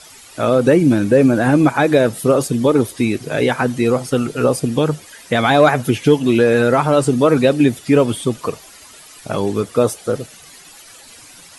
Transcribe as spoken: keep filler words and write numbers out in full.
اه دايما دايما اهم حاجه في راس البر فطير. اي حد يروح سل- راس البر، يعني معايا واحد في الشغل آه، راح راس البر جاب لي فطيره بالسكر او بالكاستر.